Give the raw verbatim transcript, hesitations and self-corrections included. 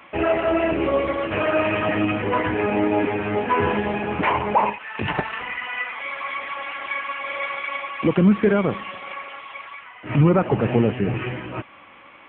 Lo que no esperabas. Nueva Coca-Cola Cero.